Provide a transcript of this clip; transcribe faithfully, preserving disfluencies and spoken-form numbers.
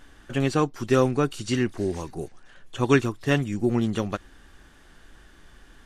과정에서 부대원과 기지를 보호하고 적을 격퇴한 유공을 인정받